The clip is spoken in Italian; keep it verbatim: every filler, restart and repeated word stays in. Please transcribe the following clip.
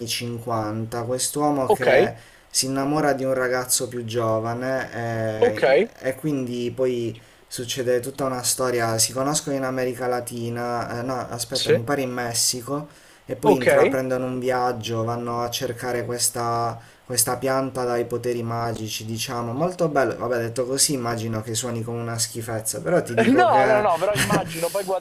cinquanta, quest'uomo Ok, che si innamora di un ragazzo più giovane ok, e, e quindi poi succede tutta una storia, si conoscono in America Latina, eh, no, aspetta, mi sì, pare in Messico, e poi ok, intraprendono un viaggio, vanno a cercare questa, questa pianta dai poteri magici, diciamo, molto bello, vabbè, detto così immagino che suoni come una schifezza, però ti dico No, no, che... no, però immagino, poi